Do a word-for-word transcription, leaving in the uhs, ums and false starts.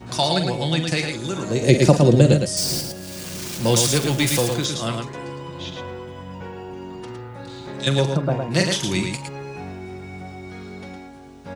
Calling will only take literally a couple of minutes. Most of it will be focused on, and we'll come back next week